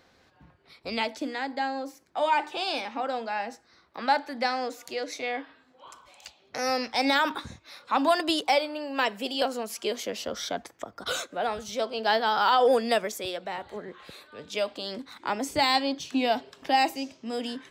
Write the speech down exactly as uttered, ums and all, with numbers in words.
And I cannot download. Oh, I can. Hold on, guys. I'm about to download Skillshare. Um, and I'm I'm going to be editing my videos on Skillshare, so shut the fuck up. But I'm joking, guys. I, I will never say a bad word. I'm joking. I'm a savage. Yeah, classic, moody.